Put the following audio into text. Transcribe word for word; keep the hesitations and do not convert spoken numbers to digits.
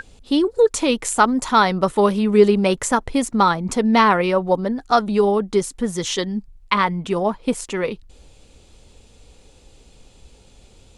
He will take some time before he really makes up his mind to marry a woman of your disposition and your history.